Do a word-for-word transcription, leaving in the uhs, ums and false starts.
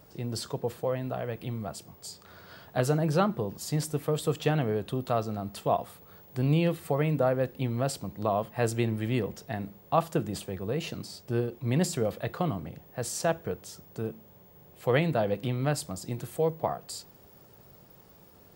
in the scope of foreign direct investments. As an example, since the first of January two thousand twelve, the new foreign direct investment law has been revealed, and after these regulations, the Ministry of Economy has separated the foreign direct investments into four parts.